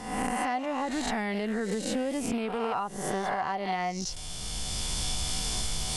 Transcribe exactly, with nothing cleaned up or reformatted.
Sandra had returned and her gratuitous neighborly offices were at an end.